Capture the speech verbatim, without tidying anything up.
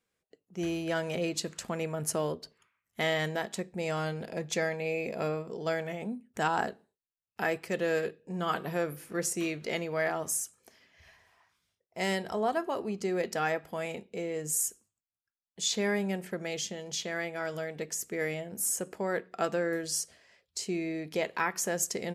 the young age of twenty months old. And that took me on a journey of learning that I could have not have received anywhere else. And a lot of what we do at DiaPoint is sharing information, sharing our learned experience, support others to get access to